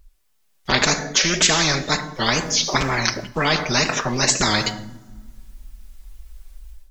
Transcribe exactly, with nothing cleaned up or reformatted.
I got two giant back bites on my right leg from last night.